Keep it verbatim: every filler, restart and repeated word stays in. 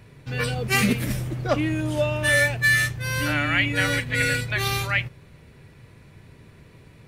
You are. All right, now we're taking this next right.